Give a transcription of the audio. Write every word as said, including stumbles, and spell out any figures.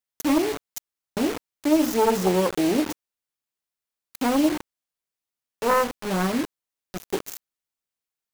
ten two zero zero eight, ten four one six.